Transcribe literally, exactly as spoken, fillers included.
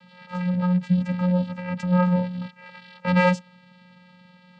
I want you to go over there to your home. And there's